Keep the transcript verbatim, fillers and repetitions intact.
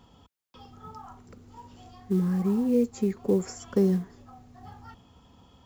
мария чайковская